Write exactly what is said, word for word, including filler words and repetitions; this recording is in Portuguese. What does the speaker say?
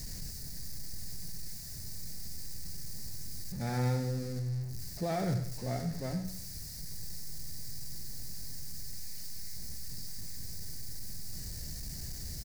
Ah, claro, claro, claro.